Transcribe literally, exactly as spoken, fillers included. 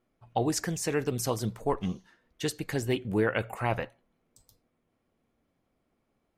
always consider themselves important just because they wear a cravat.